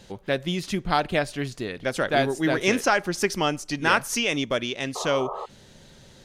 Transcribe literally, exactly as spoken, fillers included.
that these two podcasters did. That's right. That's, we were, we were inside it. for six months, did not yeah. see anybody, and so